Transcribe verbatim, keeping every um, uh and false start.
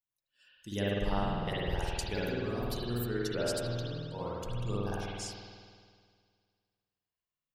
The yellow palm and patch together were often referred to as tumtum or tunto patches.